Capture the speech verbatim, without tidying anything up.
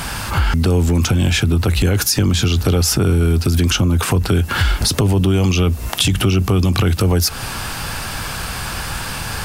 do włączenia się do takiej akcji. Myślę, że teraz te zwiększone kwoty spowodują, że ci, którzy będą projektować